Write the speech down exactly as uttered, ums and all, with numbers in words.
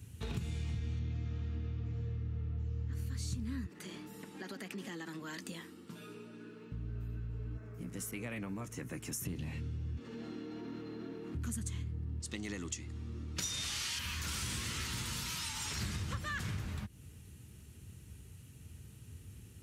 Affascinante, la tua tecnica all'avanguardia. Investigare i non morti è vecchio stile. Cosa c'è? Spegni le luci. Papà!